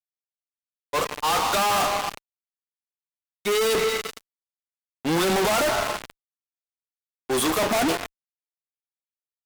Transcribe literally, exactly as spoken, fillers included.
और आका के मुंह मुबारक वुजू का पानी